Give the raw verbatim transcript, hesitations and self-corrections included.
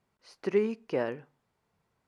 stryker